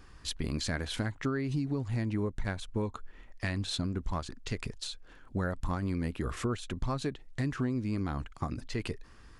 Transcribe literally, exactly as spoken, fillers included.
This being satisfactory, he will hand you a passbook and some deposit tickets, whereupon you make your first deposit, entering the amount on the ticket.